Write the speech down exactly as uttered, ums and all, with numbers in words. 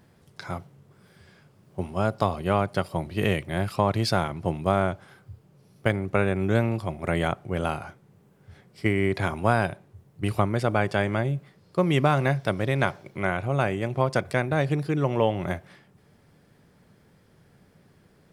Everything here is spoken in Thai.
ครับผมว่าต่อยอดจากของพี่เอกนะข้อที่สามผมว่าเป็นประเด็นเรื่องของระยะเวลาคือถามว่ามีความไม่สบายใจไหมก็มีบ้างนะแต่ไม่ได้หนักหนาเท่าไหร่ยังพอจัดการได้ขึ้นๆลงๆอะ